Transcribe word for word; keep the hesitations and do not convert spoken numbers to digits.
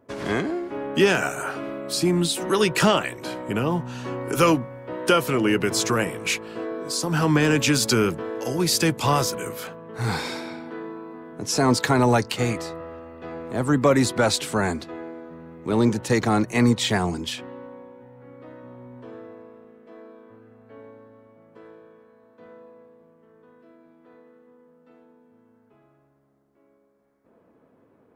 Huh? Yeah, seems really kind, you know? Though definitely a bit strange. Somehow manages to always stay positive. That sounds kind of like Kate. Everybody's best friend. Willing to take on any challenge.